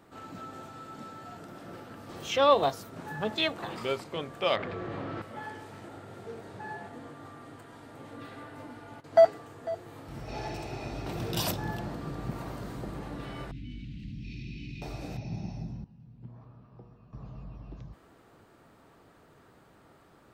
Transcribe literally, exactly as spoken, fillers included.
Що у вас? Готівка? Без контакту.